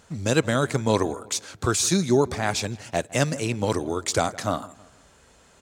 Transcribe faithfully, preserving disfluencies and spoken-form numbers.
Mid-America Motorworks. Pursue your passion at M A motorworks dot com.